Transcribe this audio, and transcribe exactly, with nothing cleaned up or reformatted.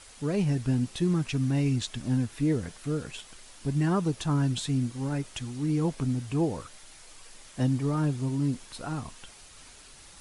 Ray had been too much amazed to interfere at first, but now the time seemed right to reopen the door and drive the lynx out.